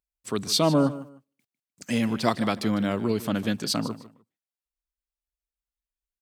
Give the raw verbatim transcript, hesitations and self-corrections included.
for the summer, and we're talking about doing a really fun event this summer.